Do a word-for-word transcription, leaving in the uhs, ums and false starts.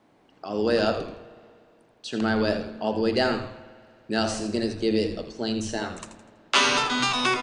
all the way up, turn my wet all the way down. Now this is going to give it a plain sound.